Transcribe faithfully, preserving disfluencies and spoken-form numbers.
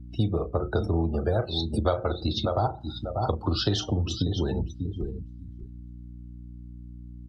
Activa per Catalunya Verds i va participar al procés constituent.